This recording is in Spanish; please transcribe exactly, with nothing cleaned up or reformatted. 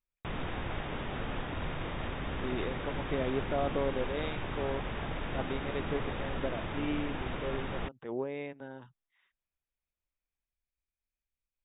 Y es como que ahí estaba todo el elenco, también el hecho de que sea en Brasil, la historia es bastante buena.